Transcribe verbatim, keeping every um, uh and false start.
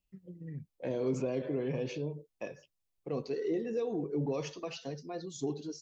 É, o Zach, o Ray Hatch, é. Pronto, eles eu, eu gosto bastante, mas os outros,